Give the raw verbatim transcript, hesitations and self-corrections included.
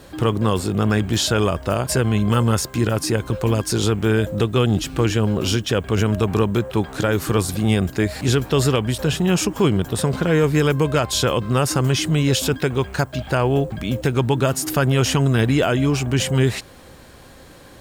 prognozy na najbliższe lata. Chcemy i mamy aspiracje jako Polacy, żeby dogonić poziom życia, poziom dobrobytu krajów rozwiniętych i żeby to zrobić, to się nie oszukujmy. To są kraje o wiele bogatsze od nas, a myśmy jeszcze tego kapitału i tego bogactwa nie osiągnęli, a już byśmy